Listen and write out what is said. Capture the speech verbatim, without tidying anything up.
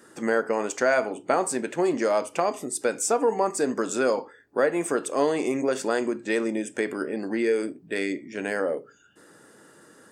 With America on his travels, bouncing between jobs, Thompson spent several months in Brazil, writing for its only English-language daily newspaper in Rio de Janeiro.